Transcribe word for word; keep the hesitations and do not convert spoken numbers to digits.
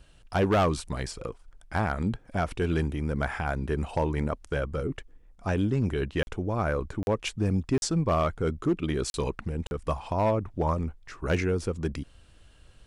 I roused myself, and, after lending them a hand in hauling up their boat, I lingered yet a while to watch them disembark a goodly assortment of the hard-won treasures of the deep.